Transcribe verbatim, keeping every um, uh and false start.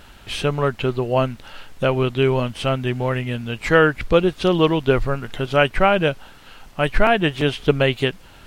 similar to the one that we'll do on Sunday morning in the church, but it's a little different because I try to I try to just to make it